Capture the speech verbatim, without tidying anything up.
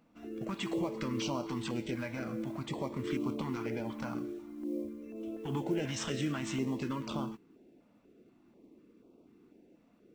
Pourquoi tu crois que tant de gens attendent sur le quai de la gare? Pourquoi tu crois qu'on flippe autant d'arriver en retard? Pour beaucoup, la vie se résume à essayer de monter dans le train.